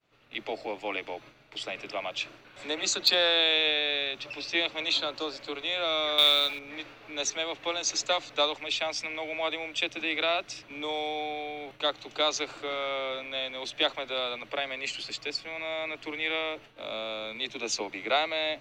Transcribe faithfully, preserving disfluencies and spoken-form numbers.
и по-хубав волейбол последните два матча. Не мисля, че, че постигнахме нищо на този турнир. Не сме в пълен състав. Дадохме шанс на много млади момчета да играят, но, както казах, не, не успяхме да, да направим нищо съществено на, на турнира, нито да се обиграеме.